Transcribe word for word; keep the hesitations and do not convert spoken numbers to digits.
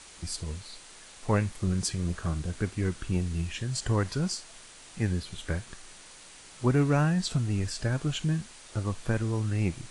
Pistols for influencing the conduct of European nations towards us, in this respect, would arise from the establishment of a federal navy,